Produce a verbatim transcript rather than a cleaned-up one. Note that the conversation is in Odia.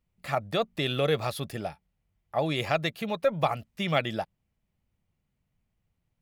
ଖାଦ୍ୟ ତେଲରେ ଭାସୁଥିଲା, ଆଉ ଏହା ଦେଖି ମୋତେ ବାନ୍ତି ମାଡ଼ିଲା।